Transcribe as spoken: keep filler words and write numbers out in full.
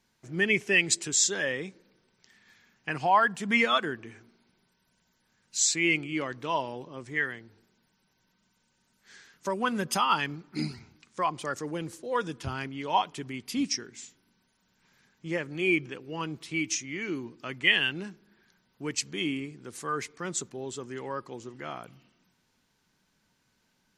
Many things to say, and hard to be uttered, seeing ye are dull of hearing. For when the time, for, I'm sorry, for when for the time ye ought to be teachers, ye have need that one teach you again, which be the first principles of the oracles of God.